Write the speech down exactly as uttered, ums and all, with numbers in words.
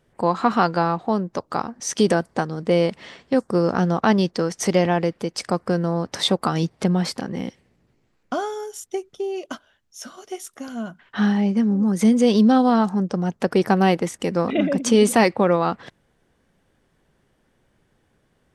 こう母が本とか好きだったので、よくあの兄と連れられて近くの図書館行ってましたね。ああ、素敵。あ、そうですか。はい。でももう全然今は本当全く行かないですけど、なんか小さい頃は